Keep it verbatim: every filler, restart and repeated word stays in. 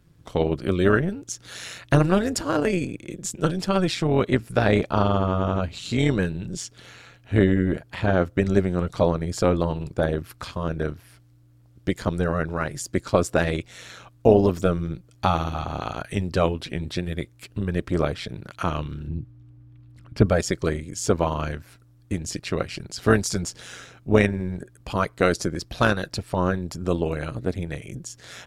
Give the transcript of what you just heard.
called Illyrians, and I'm not entirely it's not entirely sure if they are humans who have been living on a colony so long they've kind of become their own race, because they all of them uh, indulge in genetic manipulation um, to basically survive in situations. For instance, when Pike goes to this planet to find the lawyer that he needs,